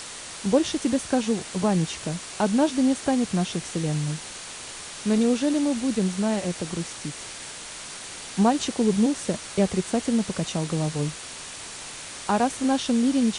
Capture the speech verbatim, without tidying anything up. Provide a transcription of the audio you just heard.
Больше тебе скажу, Ванечка, однажды не станет нашей вселенной. Но неужели мы будем, зная это, грустить? Мальчик улыбнулся и отрицательно покачал головой. А раз в нашем мире ничего